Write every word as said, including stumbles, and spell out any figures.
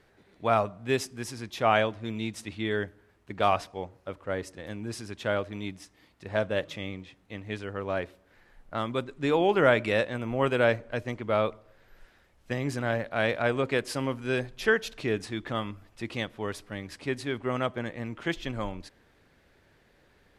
wow, this, this is a child who needs to hear the gospel of Christ, and this is a child who needs to have that change in his or her life. Um, but the older I get, and the more that I, I think about things, and I, I, I look at some of the churched kids who come to Camp Forest Springs, kids who have grown up in, in Christian homes.